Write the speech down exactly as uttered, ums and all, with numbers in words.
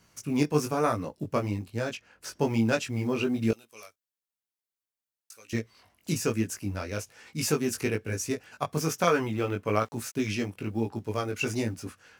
nie pozwalano upamiętniać, wspominać, mimo że miliony Polaków na wschodzie i sowiecki najazd, i sowieckie represje, a pozostałe miliony Polaków z tych ziem, które były okupowane przez Niemców